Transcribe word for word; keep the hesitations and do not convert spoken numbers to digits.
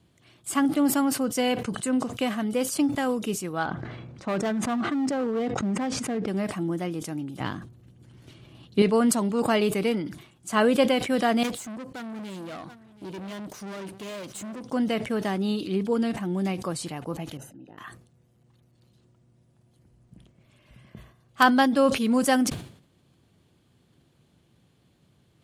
상중성 소재 북중국해 함대 칭다오 기지와 저장성 항저우의 군사시설 등을 방문할 예정입니다. 일본 정부 관리들은 자위대 대표단의 중국 방문에 이어 이르면 구월께 중국군 대표단이 일본을 방문할 것이라고 밝혔습니다. 한반도 비무장지대